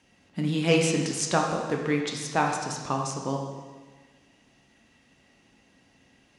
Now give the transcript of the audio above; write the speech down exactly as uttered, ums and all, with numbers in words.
and he hastened to stop up the breach as fast as possible.